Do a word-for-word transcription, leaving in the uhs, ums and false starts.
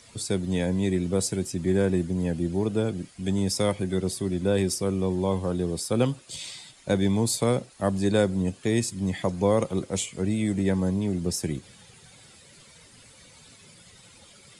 موسى بن أمير البصرة بلال بن أبي بردة بن صاحب رسول الله صلى الله عليه وسلم أبي موسى عبد الله بن قيس بن حضار الأشعري اليماني البصري.